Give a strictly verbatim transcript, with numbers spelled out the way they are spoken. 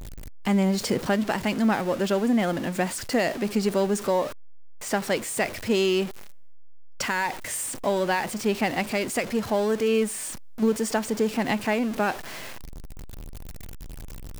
and then just take the plunge. But I think no matter what, there's always an element of risk to it, because you've always got stuff like sick pay, tax, all of that to take into account, sick pay, holidays, loads of stuff to take into account. But